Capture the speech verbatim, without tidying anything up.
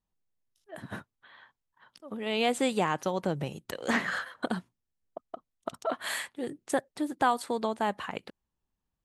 我觉得应该是亚洲的美德，就是这就是到处都在排队。